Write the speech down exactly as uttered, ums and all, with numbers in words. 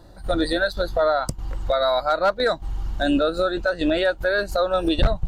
Las condiciones pues para, para bajar rápido. En dos horitas y media, tres, está uno en Villao.